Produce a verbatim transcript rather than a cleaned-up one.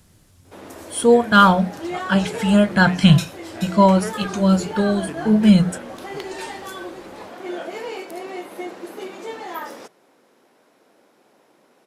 So now I fear nothing because it was those women.